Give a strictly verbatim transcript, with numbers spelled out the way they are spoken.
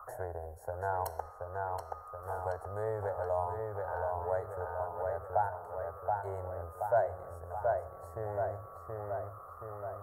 Sweetie. So now, so now, so now I'm going to move it along, move it along, wait for the wait back, wait back in phase, phase two, two, two.